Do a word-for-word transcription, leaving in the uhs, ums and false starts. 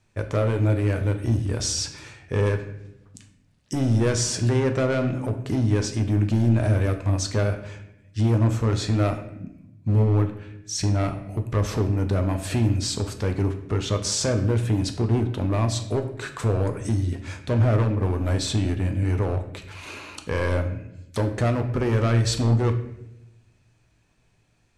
när det gäller I S. Eh, I S-ledaren och I S-ideologin är att man ska genomföra sina mål, sina operationer där man finns, ofta i grupper, så att celler finns både utomlands och kvar i de här områdena i Syrien och Irak. Eh, de kan operera i små grupper